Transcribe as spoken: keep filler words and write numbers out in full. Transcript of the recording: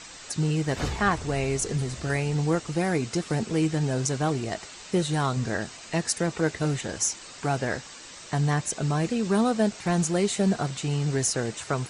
It's me that the pathways in his brain work very differently than those of Elliot, his younger, extra precocious, brother. And that's a mighty relevant translation of gene research from